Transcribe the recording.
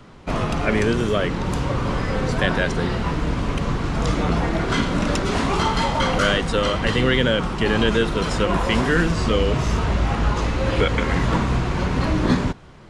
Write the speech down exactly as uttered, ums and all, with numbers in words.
I mean, this is like, it's fantastic. Alright, so I think we're gonna get into this with some fingers, so